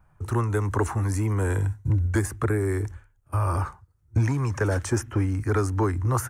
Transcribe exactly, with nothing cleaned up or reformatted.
Trunde în profunzime despre a, limitele acestui război. Nu o să